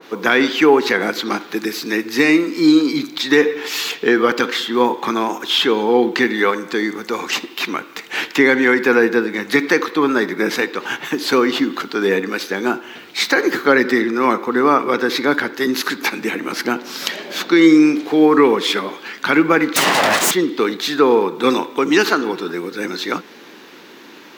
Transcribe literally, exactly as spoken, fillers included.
代表者が集まってですね、全員一致で私をこの賞を受けるようにということを決まって、手紙をいただいた時は絶対断らないでくださいとそういうことでやりましたが、下に書かれているのはこれは私が勝手に作ったんでありますが、福音功労賞カルバリ神徒一同殿、これ皆さんのことでございますよ。